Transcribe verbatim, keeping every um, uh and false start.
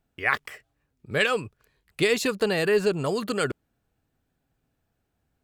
యాక్. Madam, Keshav తన eraser నములుతున్నాడు.